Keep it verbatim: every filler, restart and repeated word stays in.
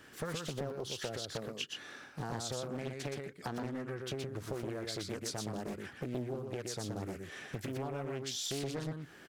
first available stress coach. Uh, so it may take a minute or two before you actually get somebody, but you will get somebody. If you want to reach Susan,